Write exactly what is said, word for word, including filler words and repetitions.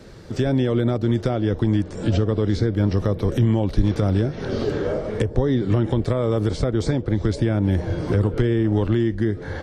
Tanti anni ho allenato in Italia, quindi i giocatori serbi hanno giocato in molti in Italia e poi l'ho incontrato ad avversario sempre in questi anni, europei, World League.